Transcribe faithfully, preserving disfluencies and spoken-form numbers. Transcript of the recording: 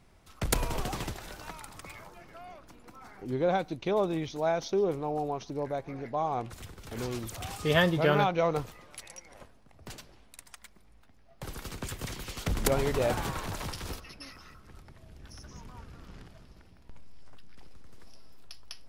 You're gonna have to kill these last two if no one wants to go back and get bombed. I mean, behind you, Jonah. Around, Jonah. Jonah, you're dead.